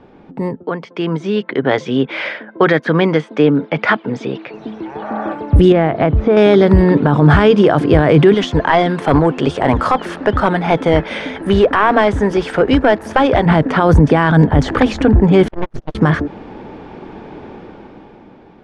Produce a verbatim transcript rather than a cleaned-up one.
und dem Sieg über sie, oder zumindest dem Etappensieg. Wir erzählen, warum Heidi auf ihrer idyllischen Alm vermutlich einen Kropf bekommen hätte, wie Ameisen sich vor über zweieinhalbtausend Jahren als Sprechstundenhilfe nützlich machten.